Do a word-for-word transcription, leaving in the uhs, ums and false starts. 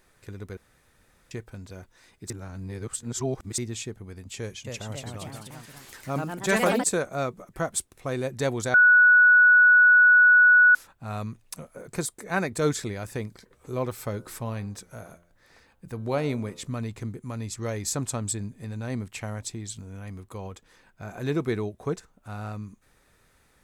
a little bit of ship and uh, it's near the law leadership within church and church, charity life. Um, um, Jeff, I'd like to uh, perhaps play devil's advocate. Because um, anecdotally, I think a lot of folk find uh, the way in which money can be, money's raised, sometimes in, in the name of charities and in the name of God, uh, a little bit awkward. Um,